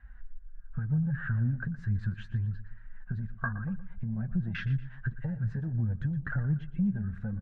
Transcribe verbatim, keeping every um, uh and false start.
I wonder how you can say such things, as if I, in my position, had ever said a word to encourage either of them.